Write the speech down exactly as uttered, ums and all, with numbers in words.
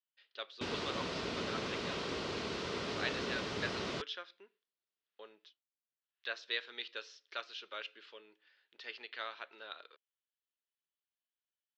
Ich glaube, so muss man auch 'n bisschen drüber nachdenken. Also, das eine ist ja besser zu wirtschaften und das wäre für mich das klassische Beispiel von 'n Techniker hat 'ne